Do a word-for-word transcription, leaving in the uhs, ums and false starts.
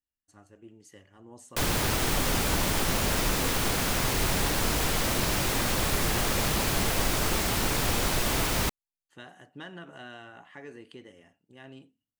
على سبيل المثال هنوصل فأتمنى بقى حاجة زي كده يعني يعني